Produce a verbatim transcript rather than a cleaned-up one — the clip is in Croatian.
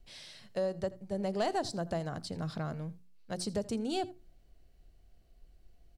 Da, da ne gledaš na taj način na hranu. Znači da ti nije